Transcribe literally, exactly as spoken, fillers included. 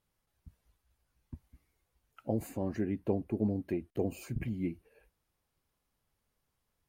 Enfant, je l'ai tant tourmenté, tant supplié.